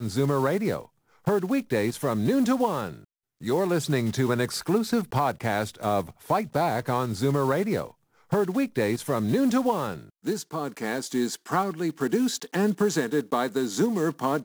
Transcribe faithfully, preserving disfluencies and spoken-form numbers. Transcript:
Zoomer Radio, heard weekdays from noon to one. You're listening to an exclusive podcast of Fight Back on Zoomer Radio, heard weekdays from noon to one. This podcast is proudly produced and presented by the Zoomer Podcast.